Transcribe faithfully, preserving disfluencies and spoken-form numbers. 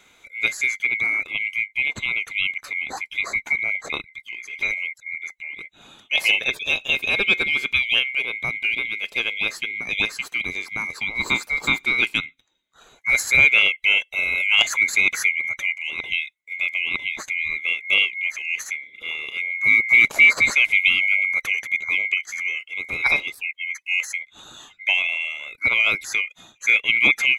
This is to the electronically to music music connected because it and if if anybody can use it in women and not doing it with the Kevin Weston, my yes is doing this now, so this is this is the living. I said that uh actually said so with the couple of you and the one used to the the was awesome uh and the piece is something me and the talk to be the Olympics as well and the I thought it was awesome. But so so so I'm going to